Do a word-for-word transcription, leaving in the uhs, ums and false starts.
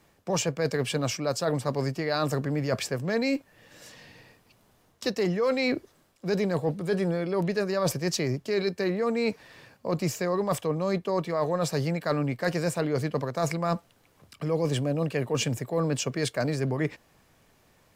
πώς επέτρεψε να σου λατσάρουν στα αποδυτήρια άνθρωποι μη διαπιστευμένοι. Και τελειώνει, δεν την έχω, δεν την λέω, μπείτε να διαβάσετε έτσι. Και τελειώνει ότι θεωρούμε αυτονόητο ότι ο αγώνας θα γίνει κανονικά και δεν θα λιωθεί το πρωτάθλημα λόγω δυσμενών καιρικών συνθήκων με τις οποίες κανείς δεν μπορεί